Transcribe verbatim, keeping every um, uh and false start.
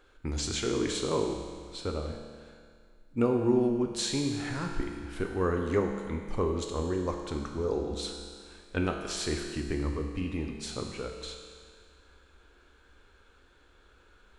Necessarily so, said I. No rule would seem happy if it were a yoke imposed on reluctant wills, and not the safekeeping of obedient subjects.